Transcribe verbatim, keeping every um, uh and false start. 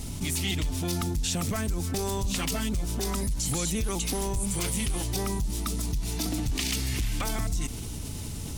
Whiskey no po, champagne no po, champagne no po, vodka no po, vodka no po. Party.